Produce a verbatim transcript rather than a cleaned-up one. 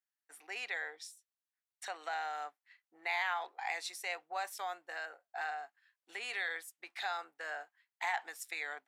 as leaders to love. Now, as you said, what's on the uh, leaders become the atmosphere,